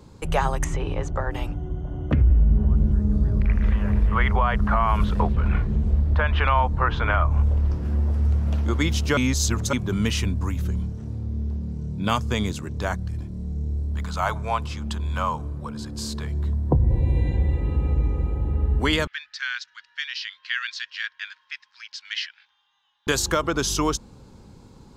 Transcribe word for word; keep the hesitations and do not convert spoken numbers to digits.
The galaxy is burning. Fleet-wide comms open. Attention all personnel. You have each just received a mission briefing. Nothing is redacted, because I want you to know what is at stake. We have been tasked with finishing Karen Sajet and the Fifth Fleet's mission. Discover the source